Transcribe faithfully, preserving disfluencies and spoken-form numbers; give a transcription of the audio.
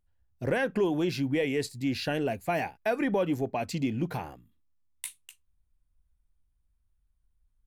Red cloth wey she wear yesterday shine like fire. Everybody for party dey look am.